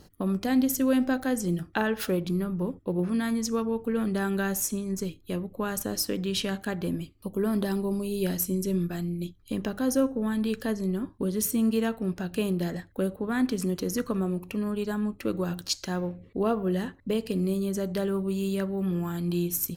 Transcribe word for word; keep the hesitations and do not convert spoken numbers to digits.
Omutandisi w'empaka zino Alfred Nobel obuvunaanyizibwa bw'okulonda ng'asinze yabukwasa Swedish Academy okulondanga omuyiiya asinze mu banne. Empaka z'okuwandiika zino we zisingira ku mpaka endala kwe kuba nti zino tezikoma mu kutunuulira mutwe gwa kitabo wabula beekenneenyeza ddala obuyiiya bw'omuwandiisi.